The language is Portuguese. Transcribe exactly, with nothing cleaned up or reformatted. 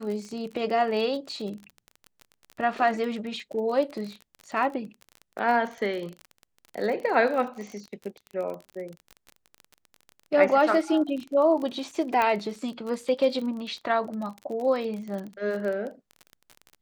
e pegar leite pra fazer os biscoitos, sabe? Ah, sei. É legal, eu gosto desse tipo de jogos aí. Eu Aí você gosto, fala, assim, de jogo de cidade, assim, que você quer administrar alguma coisa. aham.